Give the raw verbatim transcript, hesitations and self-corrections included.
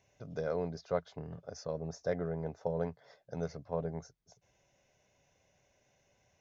their own destruction. I saw them staggering and falling, and the supporting